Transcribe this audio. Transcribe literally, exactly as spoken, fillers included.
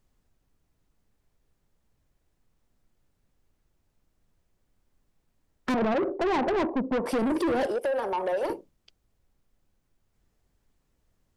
À đấy, tức là tức là cuộc cuộc khiến chị ấy, ý tôi là món đấy á.